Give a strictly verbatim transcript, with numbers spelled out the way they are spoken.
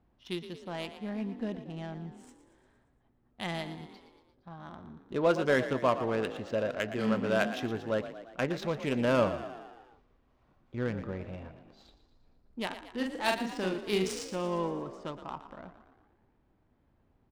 She was just like, you're in good hands. And um, it was a very soap opera way that she said it. I do remember that. She was like, I just want you to know you're in great hands. Yeah, this episode is so soap opera.